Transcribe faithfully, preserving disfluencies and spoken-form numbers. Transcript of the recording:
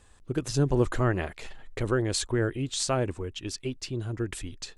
Look at the Temple of Karnak, covering a square each side of which is eighteen hundred feet.